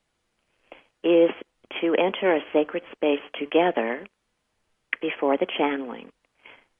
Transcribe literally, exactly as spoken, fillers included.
is to enter a sacred space together before the channeling